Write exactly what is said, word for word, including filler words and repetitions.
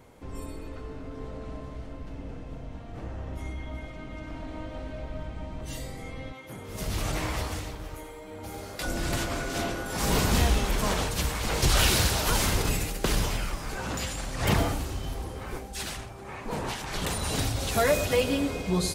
Turret plating will